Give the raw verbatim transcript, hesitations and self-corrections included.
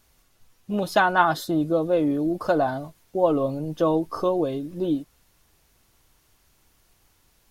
穆夏纳是一个位于乌克兰沃伦州科维利